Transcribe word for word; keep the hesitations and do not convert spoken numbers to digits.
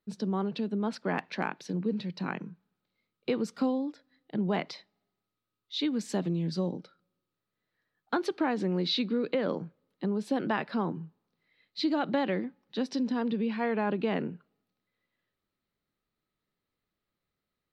to monitor the muskrat traps in wintertime. It was cold and wet. She was seven years old. Unsurprisingly, she grew ill and was sent back home. She got better just in time to be hired out again.